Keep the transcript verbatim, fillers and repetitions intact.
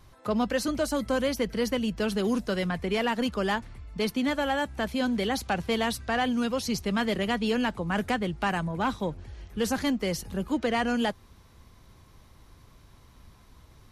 como presuntos autores de tres delitos de hurto de material agrícola destinado a la adaptación de las parcelas para el nuevo sistema de regadío en la comarca del Páramo Bajo. Los agentes recuperaron la